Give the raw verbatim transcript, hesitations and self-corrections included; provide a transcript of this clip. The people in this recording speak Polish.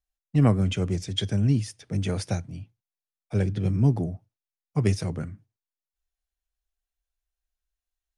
Nie mogę ci obiecać, że ten list będzie ostatni, ale gdybym mógł, obiecałbym.